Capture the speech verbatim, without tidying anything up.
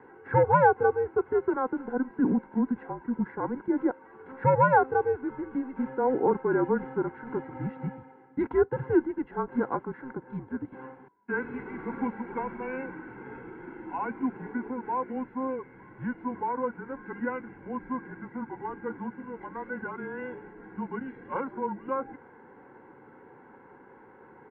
शोभा यात्रा में सबसे सनातन धर्म से उत्पन्न झांकियों को शामिल किया गया। शोभा यात्रा में विभिन्न देवी देवताओं और पर्यावरण संरक्षण का संदेश दी। इकहत्तर से अधिक झांकियां आकर्षण का केंद्र रही। सबको शुभकामनाएं। आज जो खीतेश्वर महामहोत्सव ये सौ बारहवां जन्म कल्याण महोत्सव खीतेश्वर भगवान का ज्योति में मनाने जा रहे हैं, जो बड़ी हर्ष और उल्लास